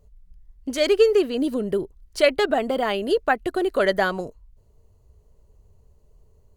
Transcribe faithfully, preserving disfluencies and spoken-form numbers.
జరిగింది విని ఉండు, చెడ్డ బండరాయిని పట్టుకొని కొడదాము.